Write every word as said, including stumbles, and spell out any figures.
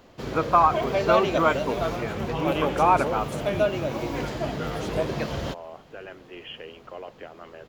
The thought was so dreadful to him that he forgot about the feast. A felemléseink alapján, amelyet